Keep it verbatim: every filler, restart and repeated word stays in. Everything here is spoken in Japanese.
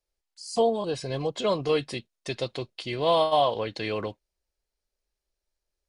そうですね。もちろんドイツ行ってた時は、割とヨーロッ